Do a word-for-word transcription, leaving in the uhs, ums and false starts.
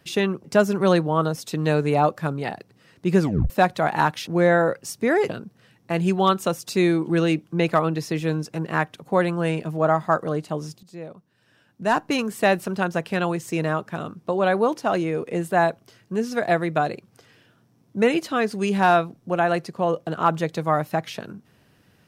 doesn't really want us to know the outcome yet because it will affect our action. We're spirit, and he wants us to really make our own decisions and act accordingly of what our heart really tells us to do. That being said, sometimes I can't always see an outcome. But what I will tell you is that, and this is for everybody, many times we have what I like to call an object of our affection.